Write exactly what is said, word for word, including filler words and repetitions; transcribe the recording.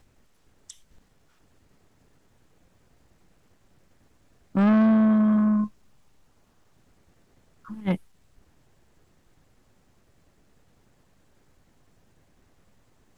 うーん。はい。